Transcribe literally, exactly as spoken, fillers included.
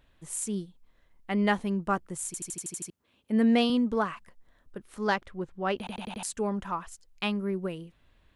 The sea, and nothing but the sea. In the main black, but flecked with white storm-tossed, angry wave.